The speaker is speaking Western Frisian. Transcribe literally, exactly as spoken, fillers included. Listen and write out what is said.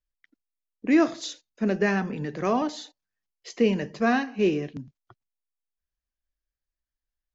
Rjochts fan 'e dame yn it rôs steane twa hearen.